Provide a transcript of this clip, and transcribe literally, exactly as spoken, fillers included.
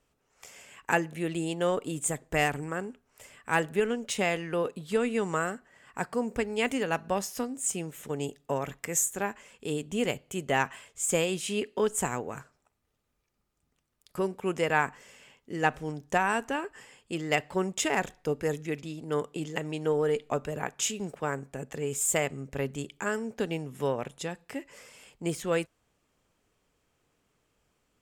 al violino Isaac Perlman, al violoncello Yo-Yo Ma, accompagnati dalla Boston Symphony Orchestra e diretti da Seiji Ozawa. Concluderà la puntata il concerto per violino in La minore opera cinquantatré sempre di Antonín Dvořák nei suoi